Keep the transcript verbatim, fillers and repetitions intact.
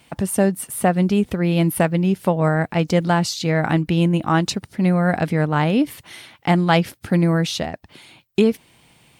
Episodes seventy-three and seventy-four I did last year on being the entrepreneur of your life and lifepreneurship. If